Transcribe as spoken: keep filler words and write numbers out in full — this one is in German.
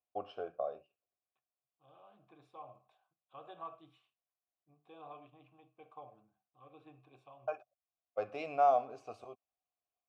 Rotschelteich. Ah, interessant. Ah, den hatte ich den habe ich nicht mitbekommen. Ah, das ist interessant. Bei den Namen ist das so